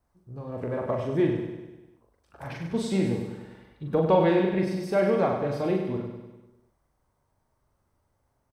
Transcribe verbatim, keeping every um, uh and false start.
na primeira parte do vídeo? Acho impossível. Então talvez ele precise se ajudar, ter essa leitura.